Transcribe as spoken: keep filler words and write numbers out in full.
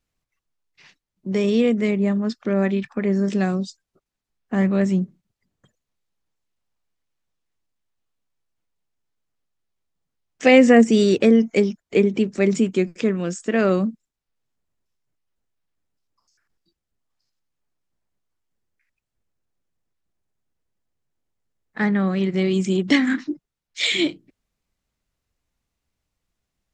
De ir, deberíamos probar ir por esos lados, algo así. Pues así, el, el, el tipo, el sitio que él mostró. Ah, no, ir de visita.